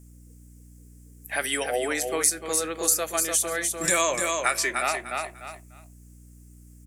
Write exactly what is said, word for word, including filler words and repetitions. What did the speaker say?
Have you Have always you posted, posted political stuff on your story? No, no, actually, actually not. not.